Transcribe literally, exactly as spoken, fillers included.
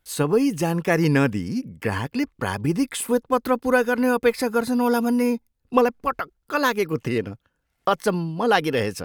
सबै जानकारी नदिई ग्राहकले प्राविधिक श्वेतपत्र पुरा गर्ने अपेक्षा गर्छन् होला भन्ने मलाई पटक्क लागेको थिएन। अचम्म लागिरहेछ!